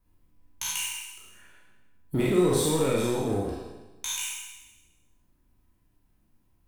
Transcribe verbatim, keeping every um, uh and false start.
Mi ɗo sora zoɓo.